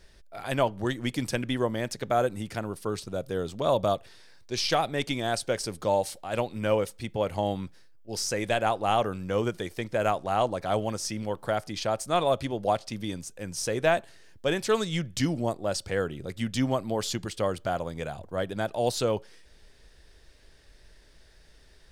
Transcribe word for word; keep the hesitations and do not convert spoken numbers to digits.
I know we we can tend to be romantic about it, and he kind of refers to that there as well, about the shot-making aspects of golf. I don't know if people at home will say that out loud or know that they think that out loud. Like, I want to see more crafty shots. Not a lot of people watch T V and, and say that, but internally you do want less parity. Like, you do want more superstars battling it out, right? And that also...